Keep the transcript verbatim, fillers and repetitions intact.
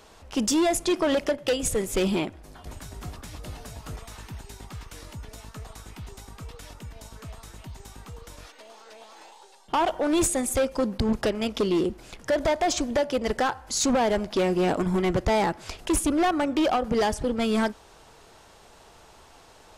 कि जीएसटी को लेकर कई संशय हैं। और उन्हीं संशय को दूर करने के लिए करदाता सुविधा केंद्र का शुभारंभ किया गया। उन्होंने बताया कि शिमला, मंडी और बिलासपुर में यहाँ